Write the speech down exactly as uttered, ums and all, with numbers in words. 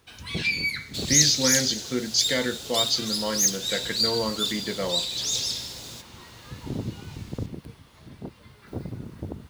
These lands included scattered plots in the monument that could no longer be developed.